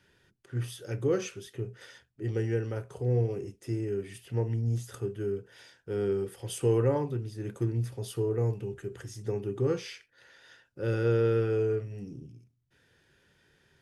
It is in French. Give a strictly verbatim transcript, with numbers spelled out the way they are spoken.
plus à gauche, parce que Emmanuel Macron était euh, justement ministre de euh, François Hollande, ministre de l'économie de François Hollande, donc euh, président de gauche. Euh,